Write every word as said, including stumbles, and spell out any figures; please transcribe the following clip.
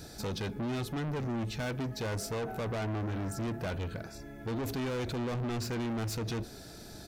ساجد نیازمند رویکردی جذاب و برنامه‌ریزی دقیق است. به گفته آیت الله ناصری مساجد